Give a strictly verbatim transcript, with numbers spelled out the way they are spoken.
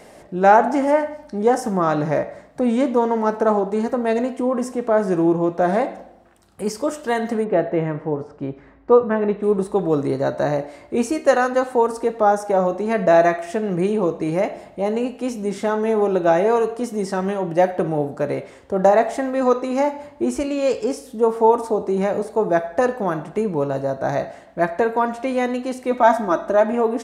Large है या small है, तो ये दोनों मात्रा होती है, तो मैग्नीट्यूड इसके पास ज़रूर होता है। इसको स्ट्रेंथ भी कहते हैं फोर्स की, तो मैग्नीट्यूड उसको बोल दिया जाता है। इसी तरह जब फोर्स के पास क्या होती है, डायरेक्शन भी होती है, यानी कि किस दिशा में वो लगाए और किस दिशा में ऑब्जेक्ट मूव करे, तो डायरेक्शन भी होती है। इसीलिए इस जो फोर्स होती है उसको वेक्टर क्वांटिटी बोला जाता है। वेक्टर क्वांटिटी यानी कि इसके पास मात्रा भी होगी